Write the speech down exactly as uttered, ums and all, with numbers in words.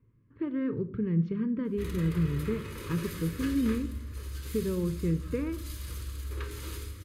카페를 오픈한 지 한 달이 되어 가는데 아직도 손님이 들어오실 때